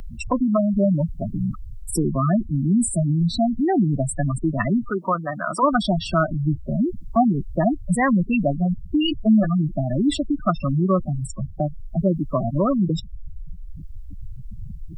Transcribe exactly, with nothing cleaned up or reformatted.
Obi-Wanról megtudunk. Szóval én személyesen nem éreztem a irányt, hogy gond lenne az olvasással, viszont emlékszem az elmúlt években két olyan anitára is, akik hasonlóról panaszkodtak. Az egyik arról, hogy